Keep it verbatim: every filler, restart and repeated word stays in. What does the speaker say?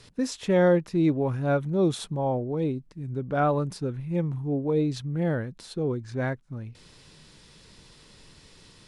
This charity will have no small weight in the balance of Him who weighs merit so exactly.